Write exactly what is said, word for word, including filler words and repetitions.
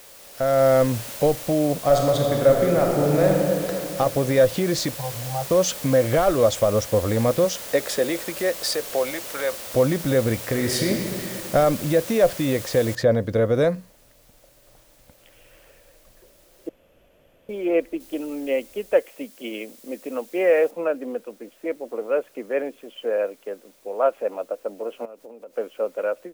ε, όπου ας μας επιτραπεί να πούμε από διαχείριση προβλήματος, μεγάλου ασφαλώς προβλήματος, εξελίχθηκε σε πολύπλε, πολύπλευρη κρίση. Ε, γιατί αυτή η εξέλιξη, αν επιτρέπετε? Η επικοινωνιακή τακτική με την οποία έχουν αντιμετωπιστεί από πλευράς κυβέρνησης και πολλά θέματα, θα μπορούσαμε να πούμε τα περισσότερα, αυτή